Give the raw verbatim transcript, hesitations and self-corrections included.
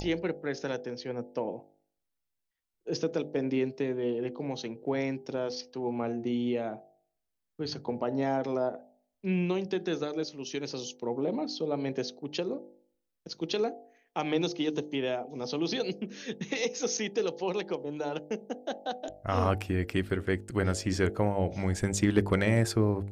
siempre presta la atención a todo. Estate al pendiente de, de cómo se encuentra, si tuvo mal día, pues acompañarla. No intentes darle soluciones a sus problemas, solamente escúchalo, escúchala, a menos que ella te pida una solución. Eso sí te lo puedo recomendar. Ah, ok, ok, perfecto. Bueno, sí, ser como muy sensible con eso,